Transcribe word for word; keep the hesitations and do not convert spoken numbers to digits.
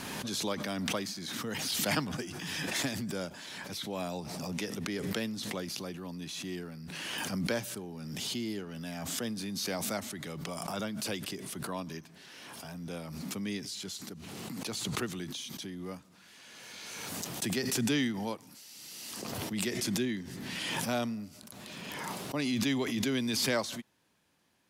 Just like going places where it's family, and uh, that's why I'll, I'll get to be at Ben's place later on this year, and, and Bethel, and here, and our friends in South Africa, but I don't take it for granted. And um, for me, it's just a, just a privilege to uh, to get to do what we get to do. Um, why don't you do what you do in this house?